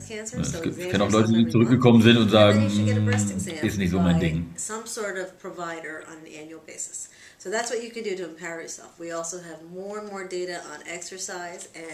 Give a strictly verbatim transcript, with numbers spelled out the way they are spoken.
Es gibt ich kenne auch Leute, die zurückgekommen sind und sagen, ist nicht so mein Ding. Some sort of provider on an annual basis. So that's what you can do to empower yourself. We also have more and more data on exercise and